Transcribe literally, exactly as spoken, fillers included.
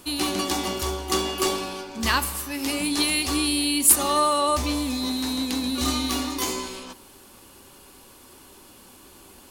نفحه عیسی